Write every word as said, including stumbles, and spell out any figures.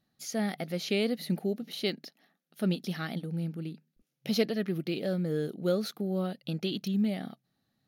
Så at hver sjette synkopepatient formentlig har en lungeemboli. Patienter, der blev vurderet med well-score, N D-dimer